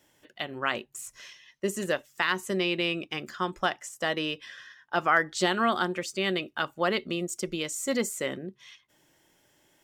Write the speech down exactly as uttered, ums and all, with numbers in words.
and rights. This is a fascinating and complex study of our general understanding of what it means to be a citizen